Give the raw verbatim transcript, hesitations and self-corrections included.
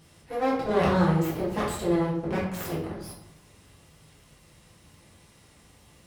Prevent your eyes and fasten the back staples.